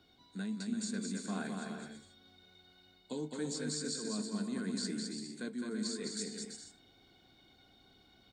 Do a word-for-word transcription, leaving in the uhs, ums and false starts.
nineteen seventy-five. O Princess Sisawat Manirisi, February sixth.